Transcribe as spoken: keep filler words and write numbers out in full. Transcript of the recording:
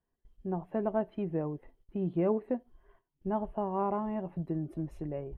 neɣ talɣa tibawt, tigawt neɣ taɣara iɣef d-nettmeslay.